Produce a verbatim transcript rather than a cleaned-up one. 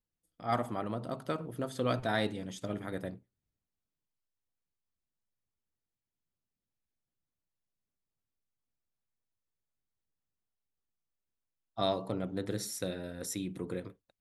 اعرف معلومات اكتر، وفي نفس الوقت عادي يعني اشتغل في حاجة تانية. اه كنا بندرس سي بروجرام.